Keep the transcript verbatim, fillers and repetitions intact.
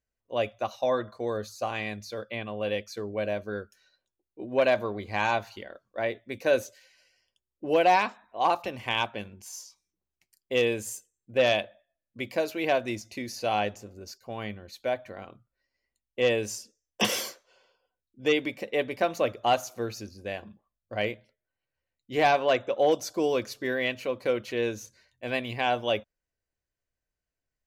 like the hardcore science or analytics or whatever, whatever we have here, right? Because what af- often happens is that because we have these two sides of this coin or spectrum, is they bec- it becomes like us versus them, right? You have like the old school experiential coaches, and then you have like